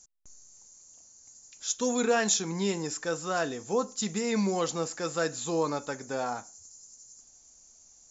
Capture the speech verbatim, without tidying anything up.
Что вы раньше мне не сказали? Вот тебе и можно сказать зона тогда.